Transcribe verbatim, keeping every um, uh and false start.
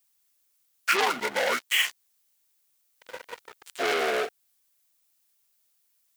during the night for